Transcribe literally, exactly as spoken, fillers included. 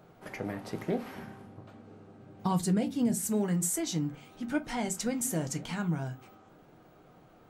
dramatically. After making a small incision, he prepares to insert a camera.